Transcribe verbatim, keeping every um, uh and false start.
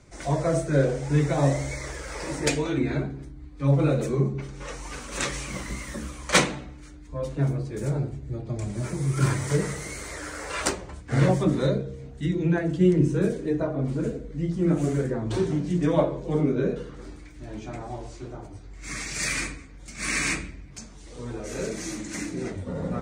Augusta breakout is a boolean, double at the blue. What can I say? You are talking about this undan keyingisi etapimizda dikini o'rganganmiz. Diki devor o'rnida, ya'ni shuni hozir islatamiz. Qo'yiladi.